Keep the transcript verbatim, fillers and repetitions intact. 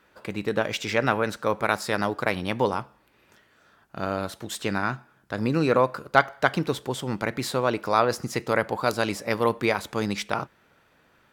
kedy teda ešte žiadna vojenská operácia na Ukrajine nebola spustená, tak minulý rok tak, takýmto spôsobom prepisovali klávesnice, ktoré pochádzali z Európy a Spojených štátov.